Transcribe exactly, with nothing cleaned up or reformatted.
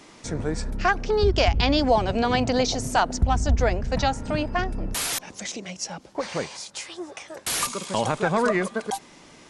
Please. How can you get any one of nine delicious subs plus a drink for just three pounds? Freshly made sub. Quickly. Drink. I'll have to hurry you.